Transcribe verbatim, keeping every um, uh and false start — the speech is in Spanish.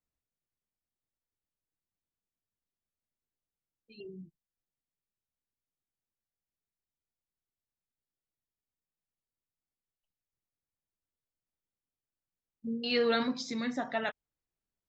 Sí. Y dura muchísimo en sacarla.